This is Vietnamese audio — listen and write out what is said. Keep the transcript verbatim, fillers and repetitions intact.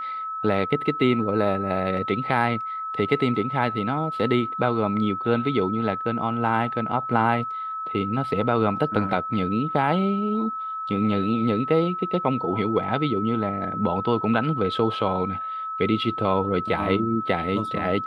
là cái cái team gọi là là triển khai. Thì cái team triển khai thì nó sẽ đi bao gồm nhiều kênh, ví dụ như là kênh online, kênh offline, thì nó sẽ bao gồm tất tần À, tật những cái những những những cái cái cái công cụ hiệu quả. Ví dụ như là bọn tôi cũng đánh về social nè, về digital, rồi chạy à, chạy social. chạy